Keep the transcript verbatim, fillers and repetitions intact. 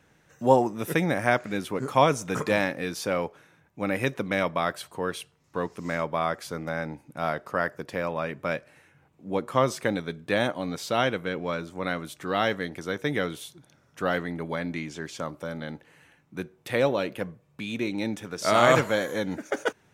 Well, the thing that happened is what caused the dent is so when I hit the mailbox, of course, broke the mailbox and then uh, cracked the taillight. But what caused kind of the dent on the side of it was when I was driving, because I think I was driving to Wendy's or something, and the taillight kept beating into the side oh. of it. And